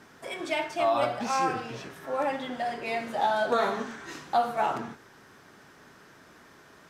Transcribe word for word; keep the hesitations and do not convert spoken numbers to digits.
Inject him uh, with um, four hundred milligrams of, um, of rum.